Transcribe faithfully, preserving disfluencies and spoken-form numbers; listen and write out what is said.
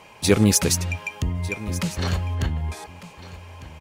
Зернистость. Зернистость.